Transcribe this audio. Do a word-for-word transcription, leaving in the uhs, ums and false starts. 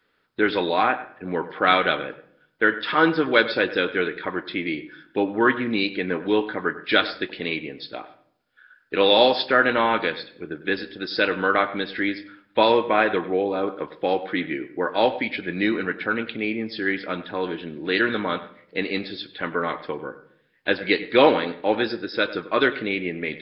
There's a lot, and we're proud of it. There are tons of websites out there that cover T V, but we're unique in that we'll cover just the Canadian stuff. It'll all start in August with a visit to the set of Murdoch Mysteries, followed by the rollout of Fall Preview, where I'll feature the new and returning Canadian series on television later in the month and into September and October. As we get going, I'll visit the sets of other Canadian-made